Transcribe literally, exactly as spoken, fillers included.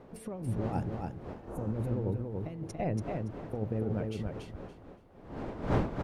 From one for Nevermore and ten for very much.